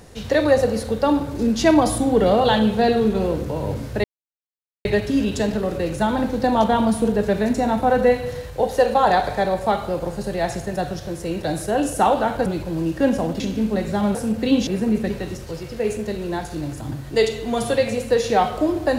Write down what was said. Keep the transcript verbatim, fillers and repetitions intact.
Trebuie să discutăm în ce măsură, la nivelul uh, pregătirii centrelor de examen, putem avea măsuri de prevenție în afară de observarea pe care o fac profesorii asistenți atunci când se intră în săli, sau dacă nu-i comunicând sau în timpul examenului sunt prinși, vizând diferite dispozitive, ei sunt eliminați din examen. Deci, măsuri există și acum pentru